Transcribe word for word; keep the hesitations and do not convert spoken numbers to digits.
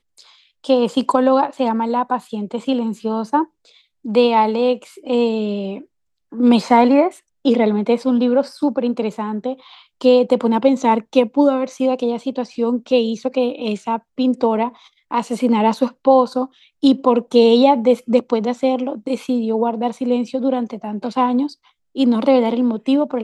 que es psicóloga, se llama La paciente silenciosa, de Alex eh, Michaelides, y realmente es un libro súper interesante que te pone a pensar qué pudo haber sido aquella situación que hizo que esa pintora asesinara a su esposo y por qué ella, des- después de hacerlo, decidió guardar silencio durante tantos años y no revelar el motivo por